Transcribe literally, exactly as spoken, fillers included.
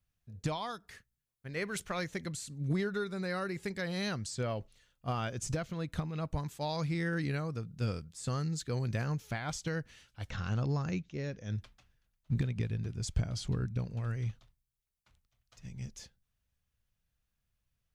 dark. My neighbors probably think I'm weirder than they already think I am. So uh, it's definitely coming up on fall here. You know, the, the sun's going down faster. I kind of like it. And I'm going to get into this password. Don't worry. Dang it.